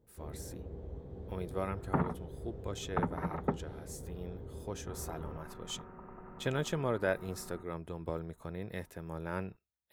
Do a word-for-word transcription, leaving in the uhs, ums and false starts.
فارسی. امیدوارم که حالتون خوب باشه و هر کجا هستین خوش و سلامت باشین. چنانچه ما رو در اینستاگرام دنبال میکنین احتمالاً